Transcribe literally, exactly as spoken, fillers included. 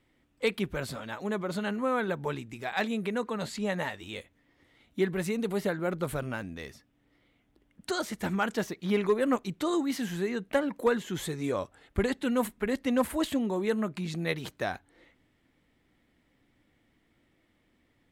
X persona, una persona nueva en la política, alguien que no conocía a nadie, y el presidente fuese Alberto Fernández. Todas estas marchas y el gobierno, y todo hubiese sucedido tal cual sucedió, pero esto no, pero este no fuese un gobierno kirchnerista.